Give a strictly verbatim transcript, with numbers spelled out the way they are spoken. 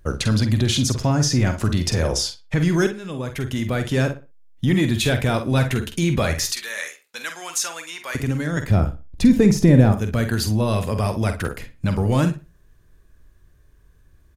Our terms and conditions apply. See app for details. Have you ridden an electric e-bike yet? You need to check out Lectric E-Bikes today, the number one selling e-bike in America. Two things stand out that bikers love about Lectric. Number one,